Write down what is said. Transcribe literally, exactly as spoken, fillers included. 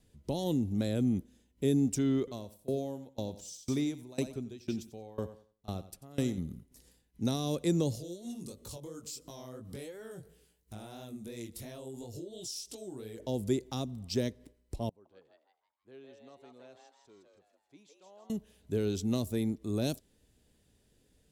bondmen into a form of slave-like conditions for a time. Now, in the home, the cupboards are bare, and they tell the whole story of the abject poverty. There is nothing left to, to feast on. There is nothing left.